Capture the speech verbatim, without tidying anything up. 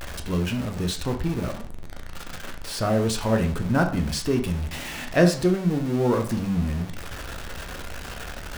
explosion of this torpedo. Cyrus Harding could not be mistaken, as during the War of the Union,